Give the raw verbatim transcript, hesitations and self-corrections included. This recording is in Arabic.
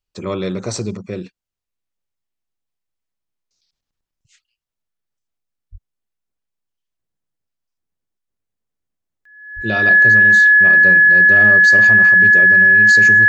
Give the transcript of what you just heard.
اللي هو لا كاسا دي بابيل. لا لا كذا موسم، لا ده ده, ده بصراحة أنا حبيته، ده أنا نفسي أشوفه